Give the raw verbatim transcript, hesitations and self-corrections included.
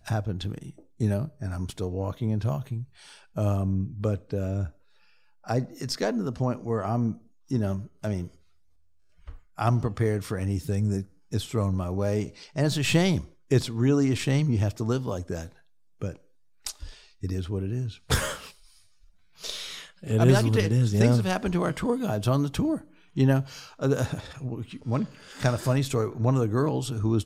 happened to me, you know, and I'm still walking and talking. Um, but uh, I, it's gotten to the point where I'm, you know, I mean, I'm prepared for anything that is thrown my way. And it's a shame. It's really a shame you have to live like that. But it is what it is. It I mean, is I can what tell you, it is, things yeah. have happened to our tour guides on the tour. You know, uh, one kind of funny story, one of the girls who was